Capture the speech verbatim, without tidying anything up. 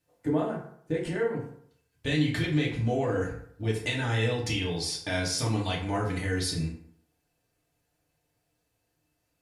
Come on, take care of him. Ben, you could make more with N I L deals as someone like Marvin Harrison.